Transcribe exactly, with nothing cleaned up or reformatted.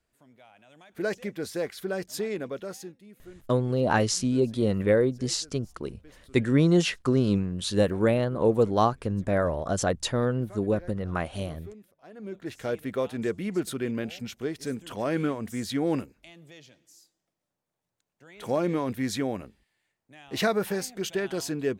Vielleicht gibt es sechs, vielleicht zehn, aber das sind die fünf. Only I see again very distinctly the greenish gleams that ran over lock and barrel as I turned the weapon in my hand. Eine Möglichkeit, wie Gott in der Bibel zu den Menschen spricht, sind Träume und Visionen. Träume und Visionen. Ich habe festgestellt, dass in der